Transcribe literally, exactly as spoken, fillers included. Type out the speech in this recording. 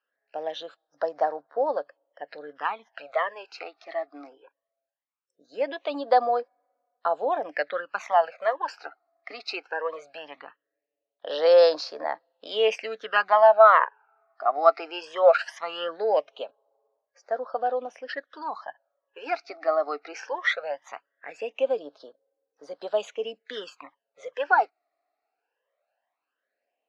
положив байдару полог, который дали в приданое чайки родные. Едут они домой, а ворон, который послал их на остров, кричит вороне с берега: «Женщина, есть ли у тебя голова? Кого ты везешь в своей лодке?» Старуха-ворона слышит плохо, вертит головой, прислушивается, а зять говорит ей: «Запевай скорее песню, запевай».